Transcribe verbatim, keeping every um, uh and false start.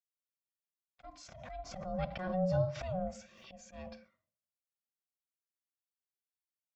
That's the principle that governs all things, he said.